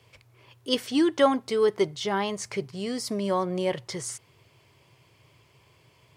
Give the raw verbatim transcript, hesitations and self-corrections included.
If you don't do it, the Giants could use Mjolnir to